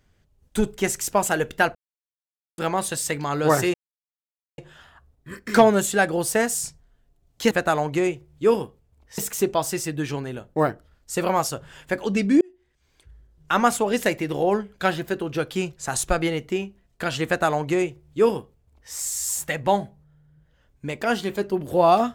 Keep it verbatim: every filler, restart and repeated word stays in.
tout ce qui se passe à l'hôpital. Vraiment, ce segment-là, ouais. c'est... Quand on a su la grossesse, qu'est-ce qu'on a fait à Longueuil? Yo, c'est ce qui s'est passé ces deux journées-là. Ouais. C'est vraiment ça. Fait qu'au début, à ma soirée, ça a été drôle. Quand je l'ai fait au jockey, ça a super bien été. Quand je l'ai fait à Longueuil, yo, c'était bon. Mais quand je l'ai fait au brouhaha,